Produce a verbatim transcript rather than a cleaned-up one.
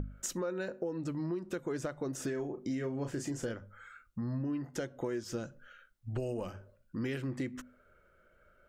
semana onde muita coisa aconteceu e eu vou ser sincero, muita coisa boa, mesmo tipo